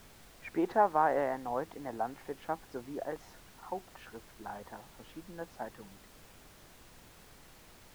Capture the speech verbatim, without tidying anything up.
Später war er erneut in der Landwirtschaft sowie als Hauptschriftleiter verschiedener Zeitungen tätig.